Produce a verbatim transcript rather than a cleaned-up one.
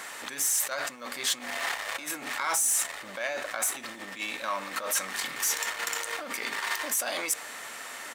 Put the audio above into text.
this starting location isn't as bad as it would be on Gods and Kings. Okay, Siamese